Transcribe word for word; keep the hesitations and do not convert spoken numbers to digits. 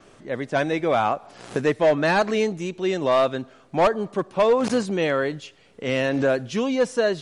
every time they go out, that they fall madly and deeply in love, and Martin proposes marriage, and uh, Julia says